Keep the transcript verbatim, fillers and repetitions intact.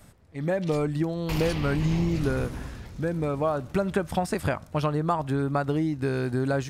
Et même euh, Lyon, même Lille, euh, même euh, voilà, plein de clubs français, frère. Moi j'en ai marre de Madrid, de, de la Juve.